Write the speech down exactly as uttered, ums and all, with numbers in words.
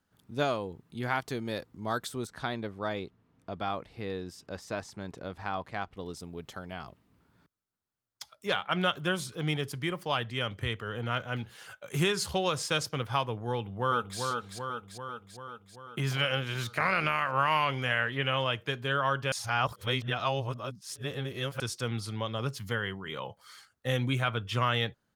Though, you have to admit, Marx was kind of right about his assessment of how capitalism would turn out. Yeah, I'm not, there's, I mean, it's a beautiful idea on paper, and I, I'm, his whole assessment of how the world works, word, word, word, word, word, he's just kind of not wrong there, you know, like that there are systems and whatnot, that's very real. And we have a giant